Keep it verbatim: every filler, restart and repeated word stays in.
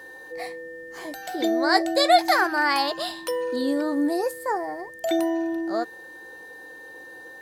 決まってるじゃない。夢さ。